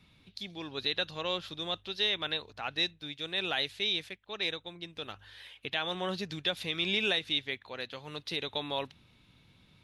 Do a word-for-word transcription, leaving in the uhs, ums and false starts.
কি বলবো, যে এটা ধরো শুধুমাত্র যে মানে তাদের দুইজনের লাইফেই এফেক্ট করে এরকম কিন্তু না, এটা আমার মনে হচ্ছে দুইটা ফ্যামিলির লাইফে ইফেক্ট করে যখন হচ্ছে এরকম